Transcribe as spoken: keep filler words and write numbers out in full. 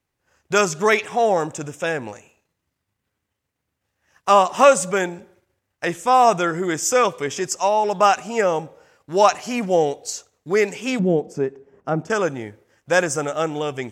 does great harm to the family. A husband, a father who is selfish, it's all about him, what he wants, when he wants it. I'm telling you, that is an unloving